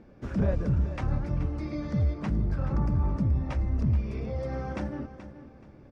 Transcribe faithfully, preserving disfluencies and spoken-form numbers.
Feather.